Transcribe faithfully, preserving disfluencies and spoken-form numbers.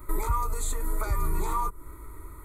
You know this shit fact. You know